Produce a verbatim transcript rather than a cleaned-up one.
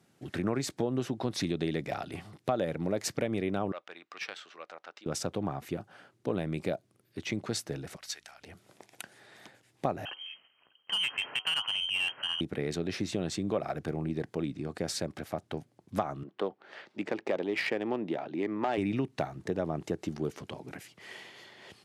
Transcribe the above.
Utri non rispondo sul consiglio dei legali. Palermo, l'ex premier in aula per il processo sulla trattativa Stato-mafia, polemica cinque Stelle Forza Italia. Palermo. Ripreso, decisione singolare per un leader politico che ha sempre fatto vanto di calcare le scene mondiali e mai riluttante davanti a tivù e fotografi.